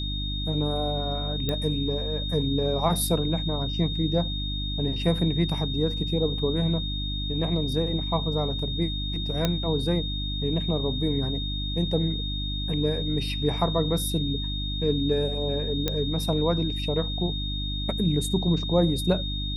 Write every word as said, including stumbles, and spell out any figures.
أنا ال- ال- العصر اللي إحنا عايشين فيه ده، أنا شايف إن فيه تحديات كتيرة بتواجهنا، إن إحنا إزاي نحافظ على تربية عيالنا، وإزاي إن إحنا نربيهم. يعني أنت م- ال- مش بيحاربك بس ال ال ال مثلا الواد اللي في شارعكم اللي سلوكه مش كويس، لا،